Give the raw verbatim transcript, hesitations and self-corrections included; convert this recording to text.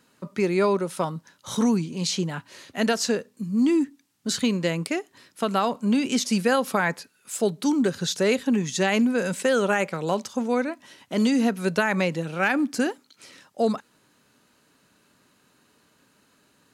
Een periode van groei in China. En dat ze nu misschien denken van nou, nu is die welvaart voldoende gestegen. Nu zijn we een veel rijker land geworden. En nu hebben we daarmee de ruimte om